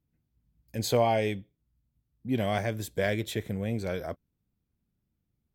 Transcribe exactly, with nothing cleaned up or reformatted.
And so I, you know, I have this bag of chicken wings. I, I